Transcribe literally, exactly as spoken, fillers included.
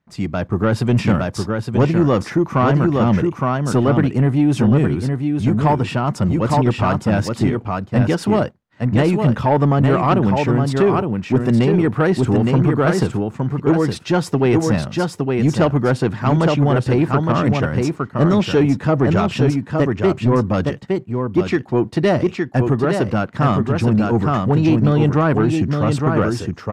To you by Progressive Insurance. By Progressive Whether Insurance. you love true crime Whether or comedy, true crime or celebrity comedy, interviews or celebrity news, interviews you or call news. the shots on you what's in your podcast what's in your podcast. And guess what? And now you what? can call them on now your auto insurance too, auto insurance with the Name Your Price tool from Progressive. Tool from Progressive. It works just the way it, it sounds. Just the way it you sounds. tell Progressive how you much you want to pay for car insurance, and they'll show you coverage options that fit your budget. Get your quote today at Progressive dot com to join the over twenty-eight million drivers who trust Progressive.